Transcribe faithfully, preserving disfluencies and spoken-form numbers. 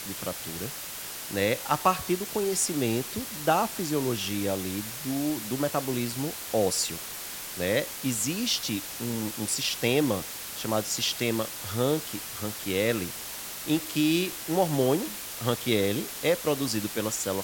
de fratura, né, a partir do conhecimento da fisiologia ali do, do metabolismo ósseo, né? Existe um, um sistema chamado sistema Rank-L, em que um hormônio, Rank-L, é produzido pela célula